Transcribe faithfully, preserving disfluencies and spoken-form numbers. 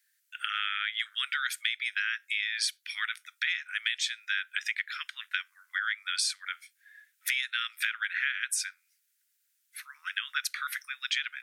Uh, you wonder if maybe that is part of the bit. I mentioned that I think a couple of them were wearing those sort of Vietnam veteran hats, and for all I know, that's perfectly legitimate.